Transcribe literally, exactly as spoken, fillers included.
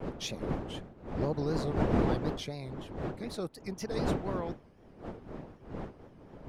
change. Globalism, climate change. Okay, so in today's world,